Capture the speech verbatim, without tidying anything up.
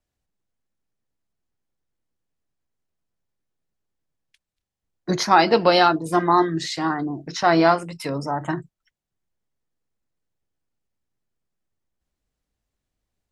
Üç ayda bayağı bir zamanmış yani. Üç ay yaz bitiyor zaten.